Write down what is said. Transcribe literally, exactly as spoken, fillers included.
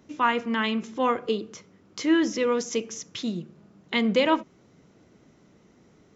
five nine four eight two zero six P and date of